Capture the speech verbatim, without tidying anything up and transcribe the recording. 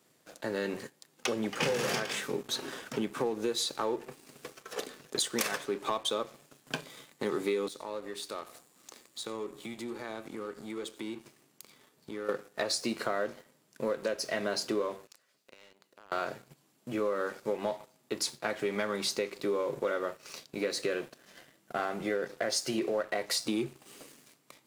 and then when you pull the actual, when you pull this out, the screen actually pops up and it reveals all of your stuff. So you do have your U S B, your S D card, or that's M S Duo, and uh, your, well, it's actually memory stick duo, whatever, you guys get it, um, your S D or X D,